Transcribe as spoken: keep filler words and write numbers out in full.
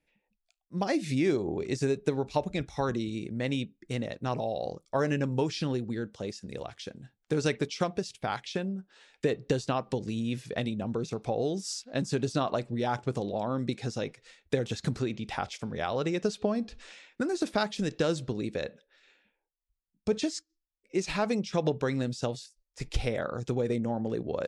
My view is that the Republican Party, many in it, not all, are in an emotionally weird place in the election. There's like the Trumpist faction that does not believe any numbers or polls, and so does not like react with alarm because like they're just completely detached from reality at this point. And then there's a faction that does believe it, but just is having trouble bringing themselves to care the way they normally would.